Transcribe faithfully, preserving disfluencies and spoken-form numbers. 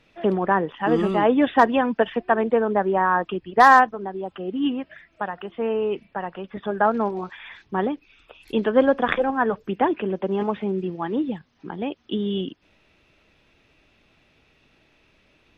femoral, ¿sabes? Mm. O sea, ellos sabían perfectamente dónde había que tirar, dónde había que herir, para que ese, para que ese soldado no, ¿vale? Y entonces lo trajeron al hospital, que lo teníamos en Diguanilla, ¿vale? Y